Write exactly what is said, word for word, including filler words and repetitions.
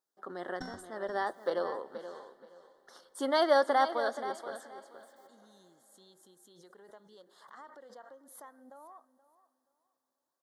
comer ratas, la verdad, pero, pero si no hay de otra, puedo hacer el esfuerzo. Sí, sí, sí, yo creo que también. Ah, pero ya pensando...